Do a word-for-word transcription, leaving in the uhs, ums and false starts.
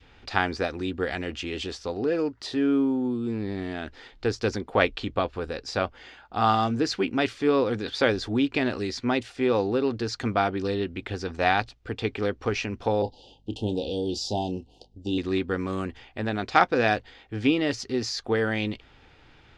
times that Libra energy is just a little too, eh, just doesn't quite keep up with it. So um, this week might feel, or this, sorry, this weekend at least, might feel a little discombobulated because of that particular push and pull between the Aries Sun, the Libra Moon. And then on top of that, Venus is squaring